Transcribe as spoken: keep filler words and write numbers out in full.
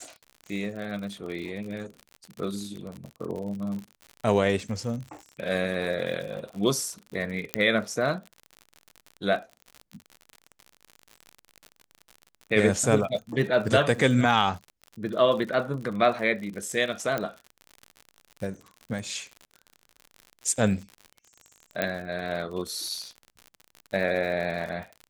فيها نشويات، رز ومكرونة. او عيش مثلا. آه بص يعني هي نفسها لا، هي هي نفسها بتتقدم لا، بتتقدم بتتاكل مع. بت- اه بيتقدم جنبها الحاجات دي، بس هي نفسها لا. حلو، ماشي، اسألني. آه بص. آه